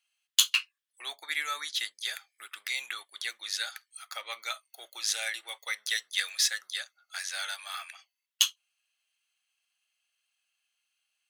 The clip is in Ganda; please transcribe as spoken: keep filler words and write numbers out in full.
Olwokubiri lwa wiiki ejja lwe tugenda okujaguza akabaga k'okuzaalibwa kwa jjajja omusajja azaala maama.